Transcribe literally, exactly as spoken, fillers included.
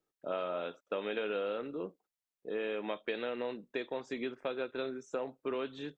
uh, estão melhorando. É uma pena eu não ter conseguido fazer a transição pro digital.